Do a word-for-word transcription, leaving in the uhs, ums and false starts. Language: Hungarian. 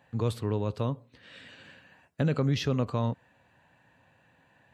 gasztrorovata. Ennek a műsornak a